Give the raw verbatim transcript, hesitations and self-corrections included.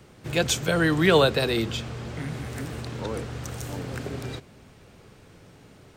It gets very real at that age.